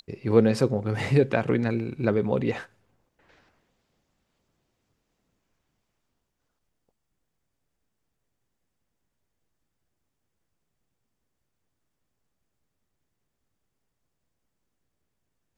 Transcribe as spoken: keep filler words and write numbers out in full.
Y bueno, eso como que medio te arruina l- la memoria.